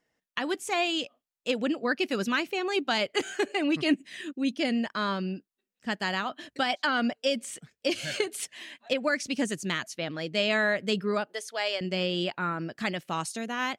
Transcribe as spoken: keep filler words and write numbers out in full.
I would say it wouldn't work if it was my family, but and we can we can um, cut that out. But um, it's it's it works because it's Matt's family. They are they grew up this way, and they um, kind of foster that.